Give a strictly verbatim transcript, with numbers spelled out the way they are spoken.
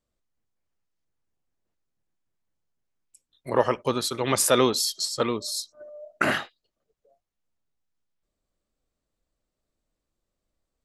وروح القدس اللي هم الثالوث الثالوث.